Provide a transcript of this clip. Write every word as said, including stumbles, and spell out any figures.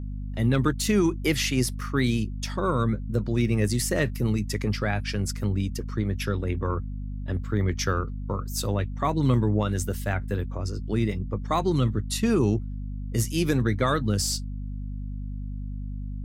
And number two, if she's preterm, the bleeding, as you said, can lead to contractions, can lead to premature labor and premature birth. So like problem number one is the fact that it causes bleeding. But problem number two is even regardless,